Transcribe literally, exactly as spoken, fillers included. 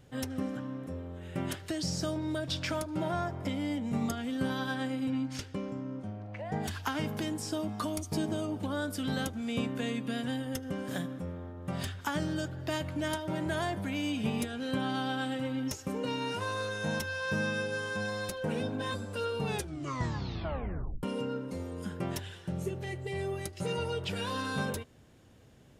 There's so much trauma in my life. I've been so cold to the ones who love me, baby. I look back now and I realize. Now, remember when you begged me with your drowning.